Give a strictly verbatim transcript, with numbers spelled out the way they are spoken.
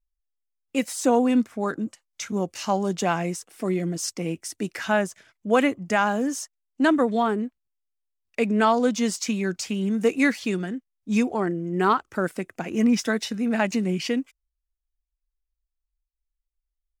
It's so important to apologize for your mistakes, because what it does, number one, acknowledges to your team that you're human. You are not perfect by any stretch of the imagination.